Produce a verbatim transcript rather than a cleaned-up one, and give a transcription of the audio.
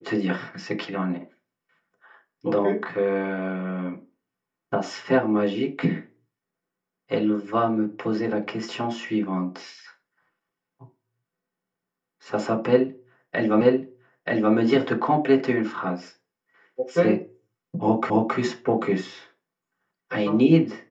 te dire ce qu'il en est. Ok. Donc, euh, la sphère magique, elle va me poser la question suivante. Ça s'appelle, elle va, me- elle va me dire de compléter une phrase. Ok. C'est hoc- hocus pocus. I D'accord. need